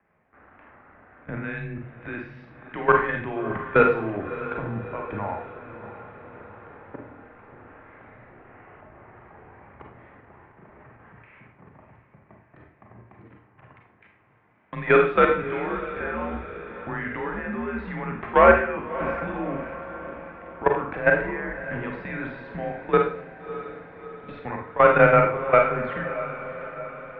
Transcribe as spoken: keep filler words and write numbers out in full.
And then this door handle bezel will come up and off. On the other side of the door panel, where your door handle is, you want to pry out this little rubber pad here, and you'll see there's a small clip. Just want to pry that out with a flat blade screwdriver.